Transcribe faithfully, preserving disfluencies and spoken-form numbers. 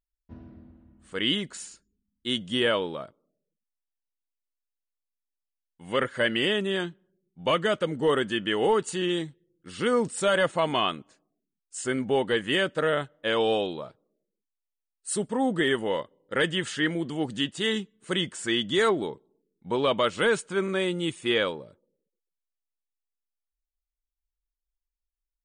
Фрикс и Гелла. В Архамене, богатом городе Биотии, жил царь Афамант, сын бога ветра Эола. Супруга его, родившая ему двух детей, Фрикса и Геллу, была божественная Нефела.